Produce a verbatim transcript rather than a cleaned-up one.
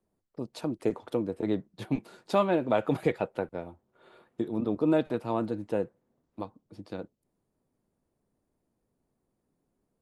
또 참 되게 걱정돼. 되게 좀 처음에는 그 말끔하게 갔다가 이 운동 끝날 때 다 완전 진짜 막 진짜